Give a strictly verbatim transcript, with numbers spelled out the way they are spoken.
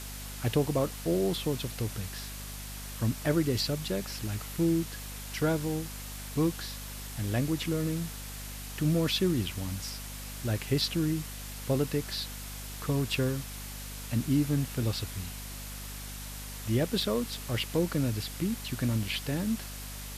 I talk about all sorts of topics, from everyday subjects like food, travel, books and language learning, to more serious ones like history, politics, culture and even philosophy. The episodes are spoken at a speed you can understand